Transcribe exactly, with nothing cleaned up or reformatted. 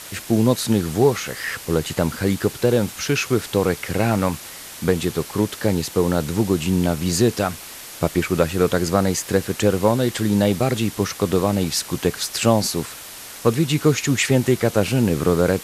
W północnych Włoszech poleci tam helikopterem w przyszły wtorek rano. Będzie to krótka, niespełna dwugodzinna wizyta. Papież uda się do tak zwanej strefy czerwonej, czyli najbardziej poszkodowanej wskutek wstrząsów. Odwiedzi kościół świętej Katarzyny w Rovereto